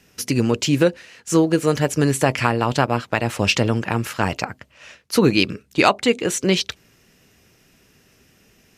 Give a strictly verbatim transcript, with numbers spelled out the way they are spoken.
Lustige Motive, so Gesundheitsminister Karl Lauterbach bei der Vorstellung am Freitag. Zugegeben, die Optik ist nicht